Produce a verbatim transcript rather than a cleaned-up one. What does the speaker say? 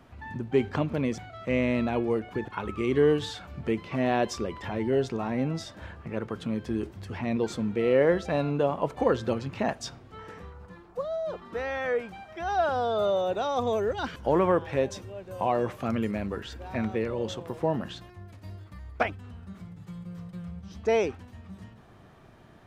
the big companies. And I work with alligators, big cats like tigers, lions. I got opportunity to, to handle some bears, and uh, of course, dogs and cats. Woo, very good, all right. All of our pets are family members, and they're also performers. Bang, stay.